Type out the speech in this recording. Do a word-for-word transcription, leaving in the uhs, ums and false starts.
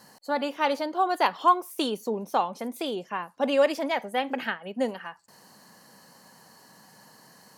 สวัสดีค่ะดิฉันโทรมาจากห้องสี่ศูนย์สองชั้นสี่ค่ะพอดีว่าดิฉันอยากจะแจ้งปัญหานิดนึงค่ะ